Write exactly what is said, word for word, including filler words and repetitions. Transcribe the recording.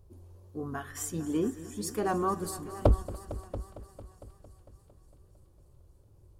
Omar Sy l'est jusqu'à la mort de son père.